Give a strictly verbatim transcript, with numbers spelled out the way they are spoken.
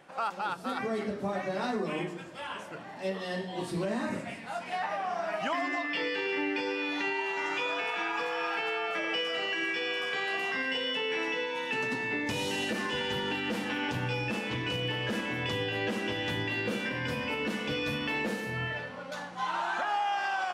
You write the part that I wrote, and then we'll see what happens. Okay. You're